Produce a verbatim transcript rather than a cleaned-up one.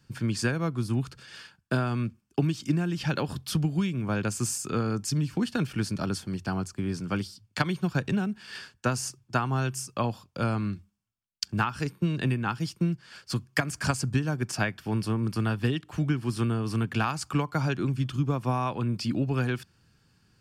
für mich selber gesucht, ähm, um mich innerlich halt auch zu beruhigen, weil das ist äh, ziemlich furchteinflößend alles für mich damals gewesen, weil ich kann mich noch erinnern, dass damals auch ähm, Nachrichten, in den Nachrichten so ganz krasse Bilder gezeigt wurden, so mit so einer Weltkugel, wo so eine, so eine Glasglocke halt irgendwie drüber war und die obere Hälfte